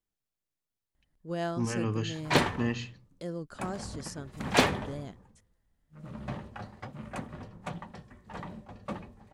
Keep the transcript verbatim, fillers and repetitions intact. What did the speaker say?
Well, said the man, ماشي. It'll cost you something to do that.